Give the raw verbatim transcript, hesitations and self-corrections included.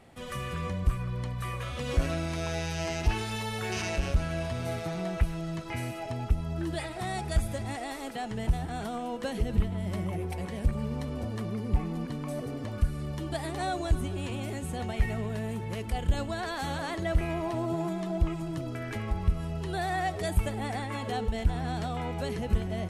دمناو بهبرك قلبو بأوزين سماينو يقروا علمو ما قصد دمناو بهبرك